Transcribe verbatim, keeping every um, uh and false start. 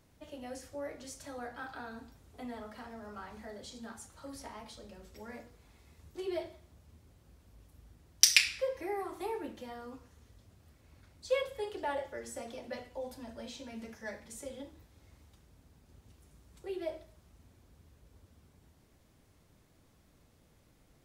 If goes for it, just tell her uh-uh, and that'll kind of remind her that she's not supposed to actually go for it. Leave it. Good girl, there we go. She had to think about it for a second, but ultimately she made the correct decision. Leave it.